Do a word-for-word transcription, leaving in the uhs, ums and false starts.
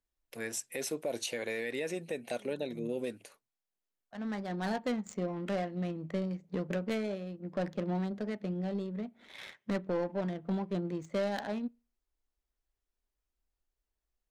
Entonces es súper chévere, deberías intentarlo en algún momento. Bueno, me llama la atención realmente. Yo creo que en cualquier momento que tenga libre me puedo poner como quien dice, ay,